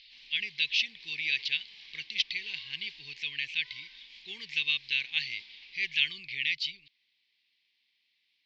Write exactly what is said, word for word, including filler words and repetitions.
आणि दक्षिण कोरियाच्या प्रतिष्ठेला हानी पोहोचवण्यासाठी कोण जबाबदार आहे हे जाणून घेण्याची